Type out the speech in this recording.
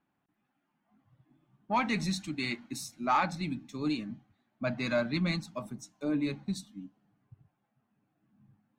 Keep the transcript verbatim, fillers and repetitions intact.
What exists today is largely Victorian, but there are remains of its earlier history.